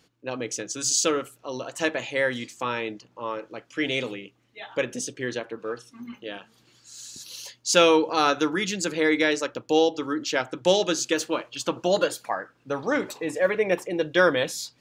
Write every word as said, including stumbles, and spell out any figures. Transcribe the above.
That makes sense. So this is sort of a, a type of hair you'd find on like prenatally, yeah. but it disappears after birth. Mm-hmm. Yeah. So uh, the regions of hair, you guys, like the bulb, the root, and shaft. The bulb is, guess what? Just the bulbous part. The root is everything that's in the dermis.